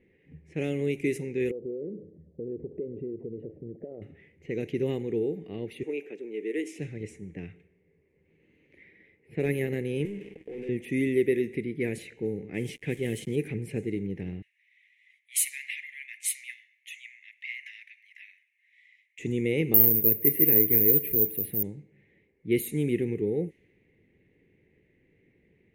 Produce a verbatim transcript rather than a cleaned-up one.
사랑하는 홍익교회 성도 여러분, 오늘 복된 주일 보내셨습니까? 제가 기도함으로 아홉 시 홍익가족 예배를 시작하겠습니다. 사랑의 하나님, 오늘 주일 예배를 드리게 하시고 안식하게 하시니 감사드립니다. 이 시간 하루를 마치며 주님 앞에 나아갑니다. 주님의 마음과 뜻을 알게 하여 주옵소서. 예수님 이름으로